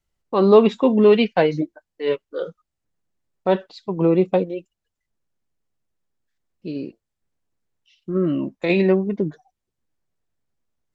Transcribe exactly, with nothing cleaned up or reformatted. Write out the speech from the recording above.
और लोग इसको ग्लोरीफाई भी करते हैं अपना, बट इसको ग्लोरीफाई नहीं कि हम्म कई लोगों की तो